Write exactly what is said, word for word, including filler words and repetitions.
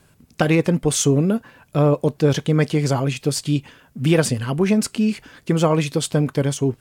tady je ten posun od, řekněme, těch záležitostí výrazně náboženských k těm záležitostem, které jsou